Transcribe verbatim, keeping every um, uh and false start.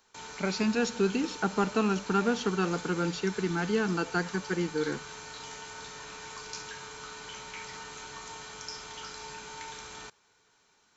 Recents estudis aporten les proves sobre la prevenció primària en l'atac de feridura.